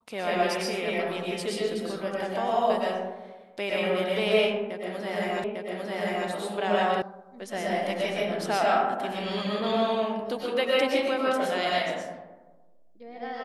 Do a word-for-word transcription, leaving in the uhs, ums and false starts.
que varios que ambientes y sus colores tapabocas, pero en el B, ya como se ya como se han acostumbrado, pues hay gente que no usaba, no tiene un, no, ¿tú de qué tipo de persona eres? Yo era